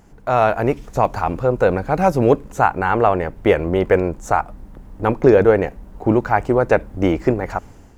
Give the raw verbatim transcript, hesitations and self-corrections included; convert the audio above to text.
อันนี้สอบถามเพิ่มเติมนะครับถ้าสมมุติสระน้ำเราเนี่ยเปลี่ยนมีเป็นสระน้ำเกลือด้วยเนี่ยคุณลูกค้าคิดว่าจะดีขึ้นไหมครับ